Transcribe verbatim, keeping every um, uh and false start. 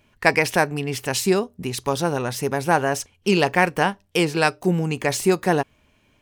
que aquesta administració disposa de les seves dades i la carta és la comunicació que la